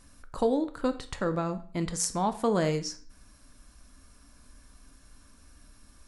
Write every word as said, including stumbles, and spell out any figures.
Cold cooked turbot into small fillets.